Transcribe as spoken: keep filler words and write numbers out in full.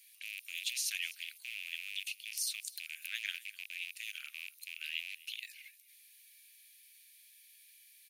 È necessario che il comune modifichi il software anagrafico per integrarlo con A N P R.